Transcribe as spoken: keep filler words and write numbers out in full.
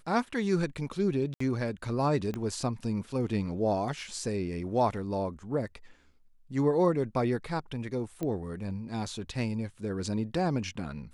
After you had concluded you had collided with something floating awash, say a waterlogged wreck, you were ordered by your captain to go forward and ascertain if there was any damage done.